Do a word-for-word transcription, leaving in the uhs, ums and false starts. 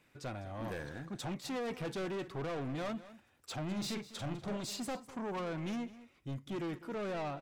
잖아요. 네. 그럼 정치의 계절이 돌아오면 정식 정통 시사 프로그램이 인기를 끌어야